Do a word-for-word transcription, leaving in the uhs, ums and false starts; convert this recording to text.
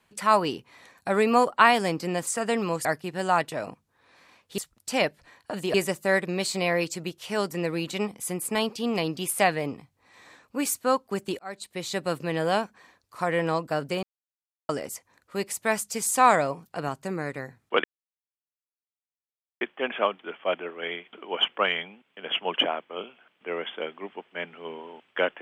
Tawi, a remote island in the southernmost archipelago. His tip of the is a third missionary to be killed in the region since nineteen ninety-seven. We spoke with the Archbishop of Manila, Cardinal Galden, who expressed his sorrow about the murder. Well, it turns out that Father Ray was praying in a small chapel. There was a group of men who got